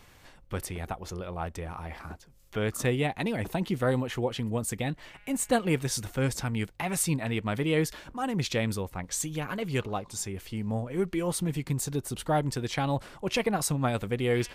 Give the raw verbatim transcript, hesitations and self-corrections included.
But uh, yeah, that was a little idea I had. But uh, yeah, anyway, thank you very much for watching once again. Incidentally, if this is the first time you've ever seen any of my videos, my name is James, or thanks, see ya, and if you'd like to see a few more, it would be awesome if you considered subscribing to the channel or checking out some of my other videos.